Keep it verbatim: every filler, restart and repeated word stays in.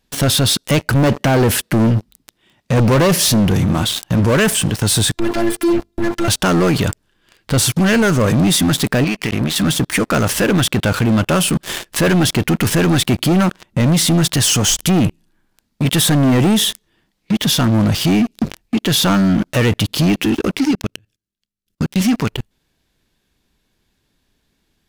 θα σας εκμεταλλευτούν, εμπορεύσεντο ημάς, εμπορεύσονται, θα σας εκμεταλλευτούν με πλαστά λόγια. Θα σας πούνε, έλα εδώ, εμείς είμαστε καλύτεροι, εμείς είμαστε πιο καλά, φέρε μας και τα χρήματά σου, φέρε μας και τούτο, φέρε μας και εκείνο, εμείς είμαστε σωστοί, είτε σαν ιερείς, είτε σαν μοναχοί, είτε σαν αιρετικοί, οτιδήποτε, οτιδήποτε.